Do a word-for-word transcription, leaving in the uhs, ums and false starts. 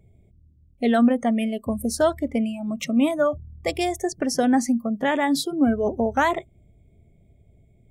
El hombre también le confesó que tenía mucho miedo de que estas personas encontraran su nuevo hogar.